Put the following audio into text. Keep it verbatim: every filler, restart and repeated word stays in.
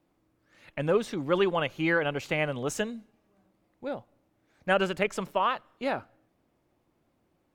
And those who really want to hear and understand and listen will. Now, does it take some thought? Yeah.